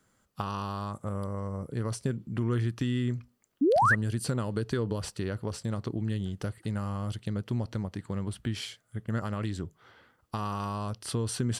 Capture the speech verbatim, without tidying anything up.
A je vlastně důležitý zaměřit se na obě ty oblasti, jak vlastně na to umění, tak i na, řekněme, tu matematiku, nebo spíš, řekněme, analýzu. A co si myslím,